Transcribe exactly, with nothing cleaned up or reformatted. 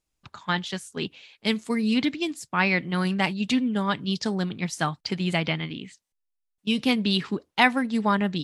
consciously, and for you to be inspired knowing that you do not need to limit yourself to these identities. You can be whoever you want to be